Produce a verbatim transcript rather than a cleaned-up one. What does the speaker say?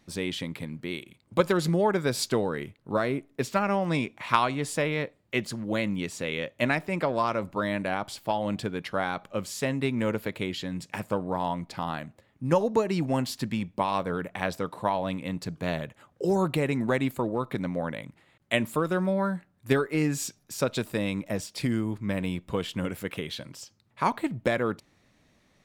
can be. But there's more to this story, right? It's not only how you say it, it's when you say it. And I think a lot of brand apps fall into the trap of sending notifications at the wrong time. Nobody wants to be bothered as they're crawling into bed or getting ready for work in the morning. And furthermore, there is such a thing as too many push notifications. How could better